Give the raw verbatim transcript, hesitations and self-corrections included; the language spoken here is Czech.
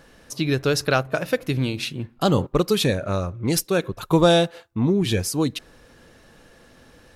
kde to je zkrátka efektivnější. Ano, protože město jako takové může svoji